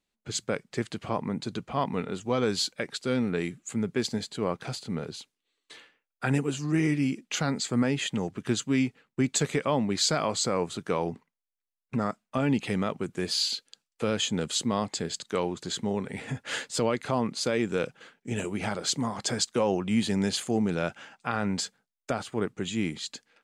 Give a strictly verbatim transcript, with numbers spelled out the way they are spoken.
perspective, department to department, as well as externally from the business to our customers. And it was really transformational because we we took it on. We set ourselves a goal. Now, I only came up with this version of Smartest goals this morning. So I can't say that, you know, we had a Smartest goal using this formula and that's what it produced.